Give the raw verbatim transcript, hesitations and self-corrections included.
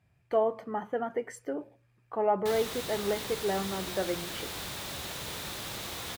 taught mathematics to, collaborated and lived with Leonardo da Vinci.